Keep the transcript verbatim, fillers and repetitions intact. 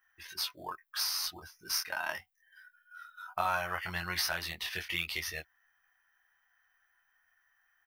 if this works with this guy. I recommend resizing it to fifty in case you have